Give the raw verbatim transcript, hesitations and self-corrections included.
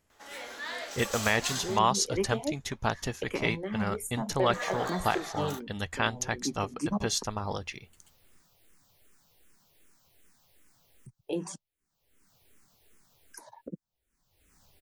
It imagines Moss attempting to pontificate on an intellectual platform in the context of epistemology.